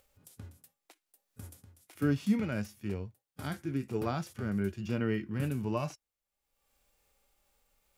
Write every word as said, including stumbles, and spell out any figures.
For a humanized field, activate the last parameter to generate random velocity.